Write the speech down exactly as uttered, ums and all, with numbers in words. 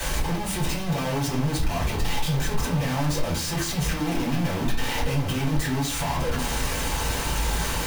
Putting fifteen dollars in his pocket, he took the balance of sixty-three in a note and gave it to his father.